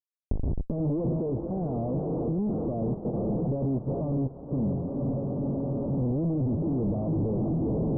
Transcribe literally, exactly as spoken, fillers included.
and what they have insight that is unseen. And we need to see about this.